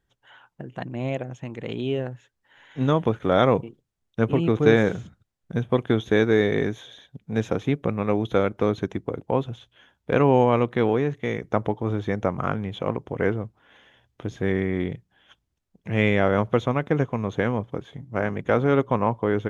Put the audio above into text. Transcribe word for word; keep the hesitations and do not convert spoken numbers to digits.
altaneras, engreídas. No, pues claro. Y, Es y porque usted, pues, es porque usted es, es así, pues no le gusta ver todo ese tipo de cosas. Pero a lo que voy es que tampoco se sienta mal ni solo por eso. Pues eh, eh, habemos personas que les conocemos, pues sí. Vaya, en mi caso yo le conozco, yo sé